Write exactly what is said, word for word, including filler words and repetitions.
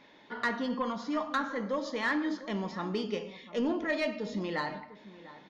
a quien conoció hace doce años en Mozambique, en un proyecto similar.